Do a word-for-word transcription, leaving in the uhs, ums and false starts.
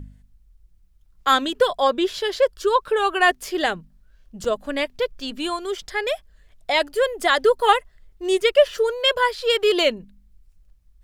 আমি তো অবিশ্বাসে চোখ রগড়াচ্ছিলাম যখন একটা টিভি অনুষ্ঠানে একজন জাদুকর নিজেকে শূন্যে ভাসিয়ে দিলেন!